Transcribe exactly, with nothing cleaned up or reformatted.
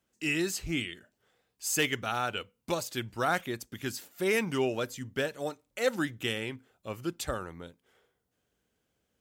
is here. Say goodbye to busted brackets because FanDuel lets you bet on every game of the tournament.